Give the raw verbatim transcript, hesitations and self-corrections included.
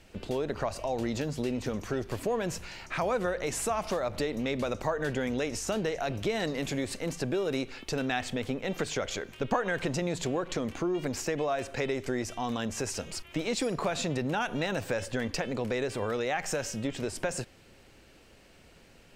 Deployed across all regions, leading to improved performance. However, a software update made by the partner during late Sunday again introduced instability to the matchmaking infrastructure. The partner continues to work to improve and stabilize Payday three's online systems. The issue in question did not manifest during technical betas or early access due to the specific